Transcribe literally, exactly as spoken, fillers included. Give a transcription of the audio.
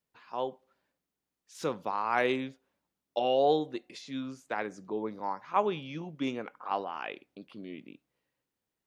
help survive all the issues that is going on? How are you being an ally in community?